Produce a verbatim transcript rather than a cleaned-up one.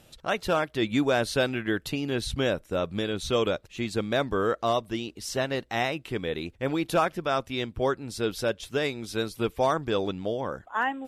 I talked to U S Senator Tina Smith of Minnesota. She's a member of the Senate Ag Committee, and we talked about the importance of such things as the Farm Bill and more. I'm